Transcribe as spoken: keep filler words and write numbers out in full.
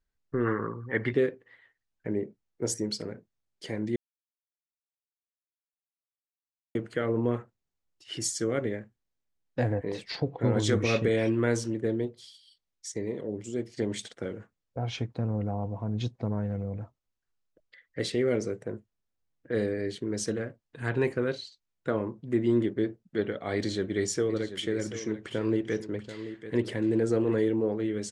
Hımm. E, bir de, hani, nasıl diyeyim sana, kendi tepki alma hissi var ya, Evet, hani, çok yorucu bir acaba şey. beğenmez mi demek seni olumsuz etkilemiştir tabii. Gerçekten öyle abi. Hani cidden aynen öyle. Ya, şey var zaten, eee, şimdi mesela her ne kadar tamam, dediğin gibi, böyle, ayrıca bireysel olarak bir şeyler düşünüp planlayıp etmek, hani, kendine zaman ayırma olayı